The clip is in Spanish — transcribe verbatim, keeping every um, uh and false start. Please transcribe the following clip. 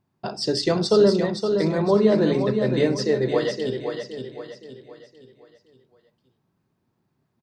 Sesión solemne en memoria de la independencia de Guayaquil.